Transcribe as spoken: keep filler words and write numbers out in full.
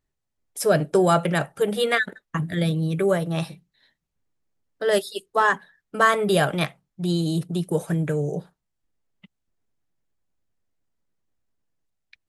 ส่วนตัวเป็นแบบพื้นที่หน้าบ้านอะไรอย่างนี้ด้วยไงก็เลยคิดว่าบ้านเดี่ยวเนี่ยดีดีกว่าคอนโด